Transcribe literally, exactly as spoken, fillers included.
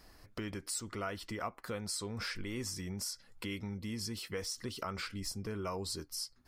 bildet zugleich die Abgrenzung Schlesiens gegen die sich westlich anschließende Lausitz.